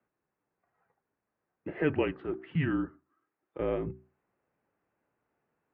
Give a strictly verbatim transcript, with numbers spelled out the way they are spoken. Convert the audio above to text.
the headlights up here, um,